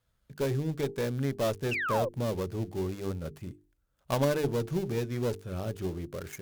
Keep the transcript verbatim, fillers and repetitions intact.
કહ્યું કે તેમની પાસે સ્ટોકમાં વધુ ગોળીઓ નથી. અમારે વધુ બે દિવસ રાહ જોવી પડશે.